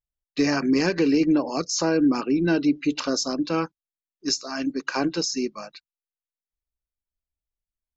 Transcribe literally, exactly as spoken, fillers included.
Der am Meer gelegene Ortsteil Marina di Pietrasanta ist ein bekanntes Seebad.